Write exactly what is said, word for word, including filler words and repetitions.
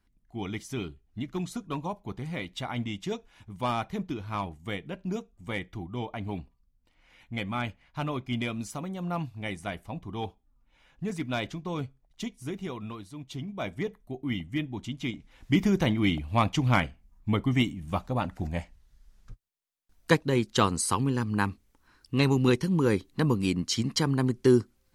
của lịch sử, những công sức đóng góp của thế hệ cha anh đi trước và thêm tự hào về đất nước, về thủ đô anh hùng. Ngày mai, Hà Nội kỷ niệm sáu mươi lăm năm ngày giải phóng thủ đô. Nhân dịp này, chúng tôi trích giới thiệu nội dung chính bài viết của Ủy viên Bộ Chính trị, Bí thư Thành ủy Hoàng Trung Hải. Mời quý vị và các bạn cùng nghe. Cách đây tròn sáu mươi lăm năm, ngày mười tháng mười năm một nghìn chín trăm năm mươi tư,